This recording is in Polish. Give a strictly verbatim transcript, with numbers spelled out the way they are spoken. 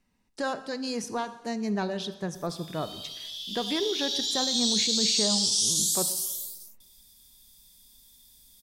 To, to nie jest ładne, nie należy w ten sposób robić. Do wielu rzeczy wcale nie musimy się pod